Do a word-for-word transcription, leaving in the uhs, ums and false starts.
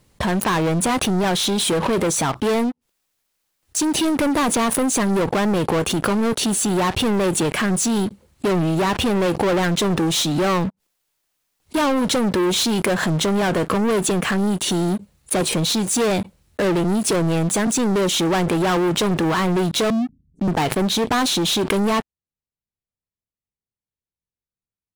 团法人家庭药师学会的小编。今天跟大家分享有关美国提供 O T C 鸦片类拮抗剂，用于鸦片类过量中毒使用。药物中毒是一个很重要的公卫健康议题，在全世界，二零一九年将近六十万个药物中毒案例中，百分之八十是跟鸦